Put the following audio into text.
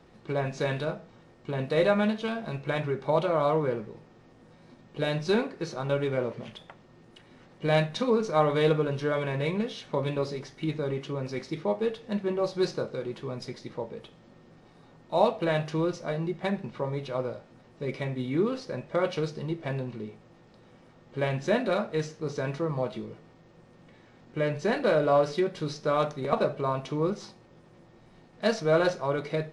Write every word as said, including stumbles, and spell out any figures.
Plant Center, Plant Data Manager and Plant Reporter are available. Plant Sync is under development. Plant Tools are available in German and English for Windows X P thirty-two and sixty-four bit and Windows Vista thirty-two and sixty-four bit. All Plant tools are independent from each other. They can be used and purchased independently. Plant Center is the central module. Plant Center allows you to start the other plant tools as well as AutoCAD